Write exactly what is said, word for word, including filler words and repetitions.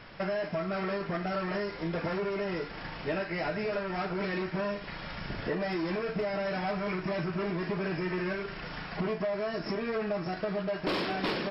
பண்ணவளை பண்டாரவளை இந்த பகுதியிலே எனக்கு அதிக அளவு வாக்குகளை அளித்து என்னை எழுபத்தி ஆறாயிரம் வாக்குகள் வித்தியாசத்தில் வெற்றி பெற செய்தீர்கள். குறிப்பாக சிறுவைகுண்டம் சட்டமன்ற